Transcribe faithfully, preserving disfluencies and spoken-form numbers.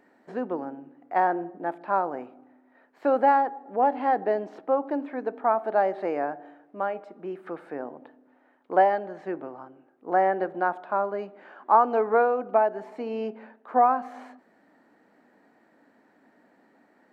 Zebulun and Naphtali, so that what had been spoken through the prophet Isaiah might be fulfilled. Land of Zebulun, land of Naphtali, on the road by the sea, cross